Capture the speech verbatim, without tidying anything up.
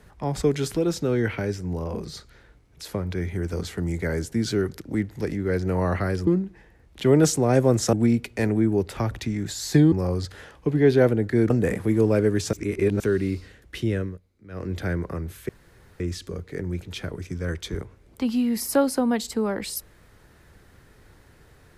Also, just let us know your highs and lows. It's fun to hear those from you guys. These are, we let you guys know our highs and lows. Join us live on Sunday week, and we will talk to you soon. Lows. Hope you guys are having a good Monday. We go live every Sunday at eight thirty p.m. Mountain Time on Facebook, and we can chat with you there too. Thank you so, so much to our